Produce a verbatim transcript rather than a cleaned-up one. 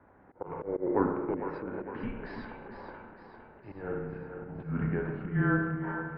hold for six weeks, and do it again here.